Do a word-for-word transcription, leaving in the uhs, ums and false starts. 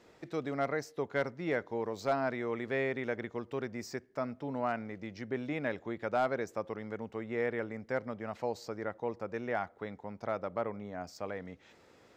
Di un arresto cardiaco, Rosario Oliveri, l'agricoltore di settantuno anni di Gibellina, il cui cadavere è stato rinvenuto ieri all'interno di una fossa di raccolta delle acque in contrada Baronia a Salemi.